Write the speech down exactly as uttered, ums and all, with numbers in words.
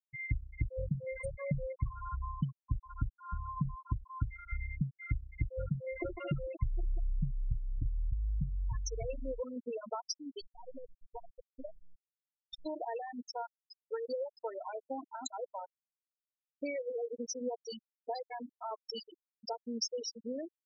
Today we're going to be unboxing the iPhone School Alexa radio for your iPhone and iPod. Here, as you can see, we have the diagram of the docking station here.